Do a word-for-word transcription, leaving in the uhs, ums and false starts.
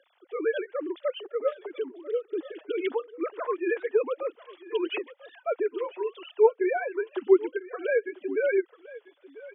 Самый Александр-старший пригласил тему выросла, но его на самом деле хотел бы получить от этого просто, что реально сегодня представляет из себя и